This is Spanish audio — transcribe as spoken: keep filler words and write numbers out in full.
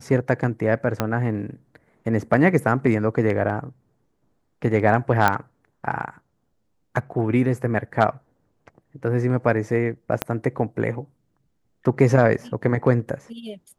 cierta cantidad de personas en, en España que estaban pidiendo que llegara, que llegaran pues a, a, a cubrir este mercado. Entonces sí me parece bastante complejo. ¿Tú qué sabes o qué me cuentas? Sí,